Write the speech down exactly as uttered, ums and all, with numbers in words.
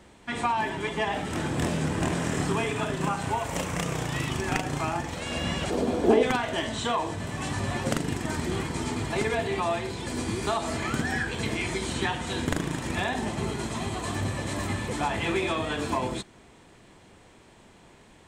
High five we get. The way he got his last watch. High five. Are you right then? So, are you ready, boys? No, it'll be shattered. Eh? Right, here we go then, folks.